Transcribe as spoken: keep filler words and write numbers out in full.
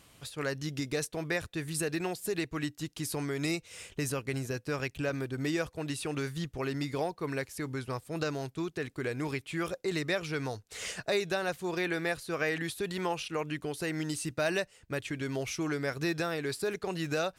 Sur la digue, Gaston Berthe vise à dénoncer les politiques qui sont menées. Les organisateurs réclament de meilleures conditions de vie pour les migrants, comme l'accès aux besoins fondamentaux tels que la nourriture et l'hébergement. À Hesdin-la-Forêt, le maire sera élu ce dimanche lors du conseil municipal. Mathieu de Monchaux, le maire d'Hesdin, est le seul candidat.